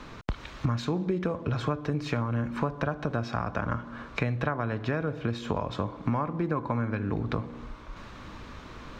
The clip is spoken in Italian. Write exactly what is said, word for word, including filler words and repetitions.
Ma subito la sua attenzione fu attratta da Satana, che entrava leggero e flessuoso, morbido come velluto.